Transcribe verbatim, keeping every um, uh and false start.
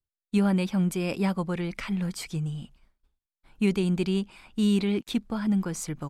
요한의 형제 야고보를 칼로 죽이니 유대인들이 이 일을 기뻐하는 것을 보고